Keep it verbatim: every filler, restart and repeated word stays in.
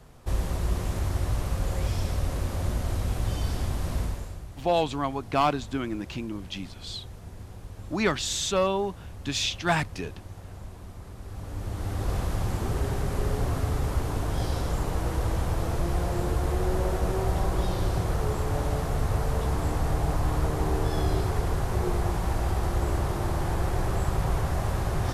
Revolves around what God is doing in the kingdom of Jesus. We are so distracted.